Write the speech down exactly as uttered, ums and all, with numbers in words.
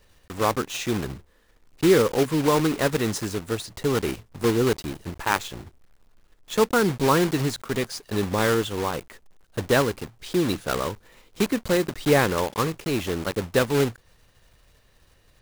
Robert Schumann. Here, overwhelming evidences of versatility, virility, and passion. Chopin blinded his critics and admirers alike. A delicate, puny fellow, he could play the piano on occasion like a devil in